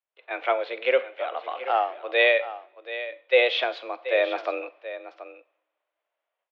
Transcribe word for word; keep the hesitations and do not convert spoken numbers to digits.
en framgångsrik grupp i alla fall. Ja. Och, det, och det, det känns som att det är nästan, det är nästan